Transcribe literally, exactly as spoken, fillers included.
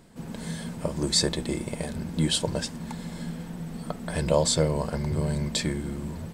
of lucidity and usefulness. And also I'm going to